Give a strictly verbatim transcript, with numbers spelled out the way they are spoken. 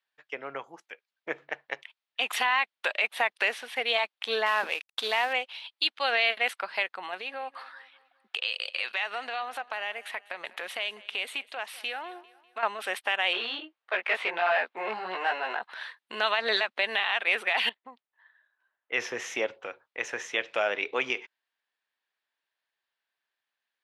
que no nos gusten. Exacto, exacto, eso sería clave, clave, y poder escoger, como digo, que, a dónde vamos a parar exactamente, o sea, en qué situación vamos a estar ahí, porque si no, no, no, no, no vale la pena arriesgar. Eso es cierto, eso es cierto, Adri. Oye,